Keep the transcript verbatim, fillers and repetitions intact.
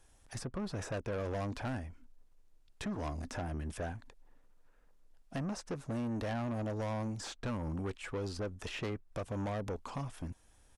I suppose I sat there a long time. Too long a time, in fact. I must have lain down on a long stone which was of the shape of a marble coffin.